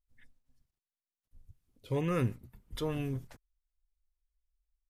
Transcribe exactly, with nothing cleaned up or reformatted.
저는 좀